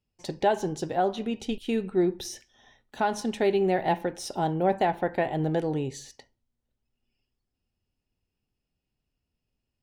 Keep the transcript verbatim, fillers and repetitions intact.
to dozens of L G B T Q groups concentrating their efforts on North Africa and the Middle East.